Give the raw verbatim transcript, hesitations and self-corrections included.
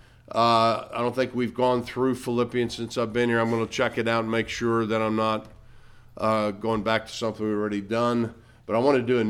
Uh, I don't think we've gone through Philippians since I've been here. I'm going to check it out and make sure that I'm not uh, going back to something we've already done. But I want to do a